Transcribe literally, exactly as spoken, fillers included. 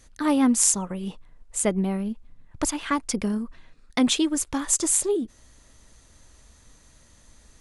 "I am sorry," said Mary, "but I had to go, and she was fast asleep."